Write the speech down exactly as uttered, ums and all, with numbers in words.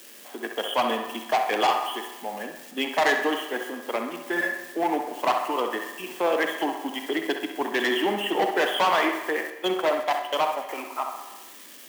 de persoane implicate la acest moment, din care doisprezece sunt rănite, unul cu fractură de stifă, restul cu diferite tipuri de leziuni și o persoană este încă încapcerată pe lucrare.